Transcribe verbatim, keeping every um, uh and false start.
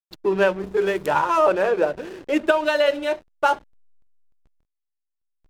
Tipo, não é muito legal, né, viado? Então, galerinha, tá